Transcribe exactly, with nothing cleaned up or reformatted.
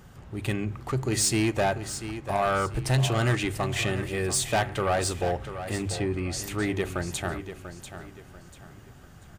we can quickly see that our potential energy function is factorizable into these three different terms.